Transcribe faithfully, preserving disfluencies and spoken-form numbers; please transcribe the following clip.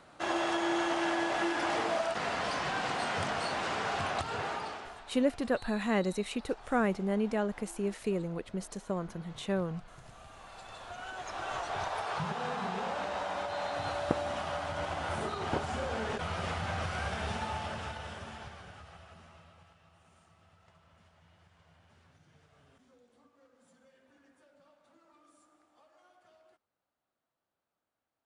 She lifted up her head as if she took pride in any delicacy of feeling which Mister Thornton had shown.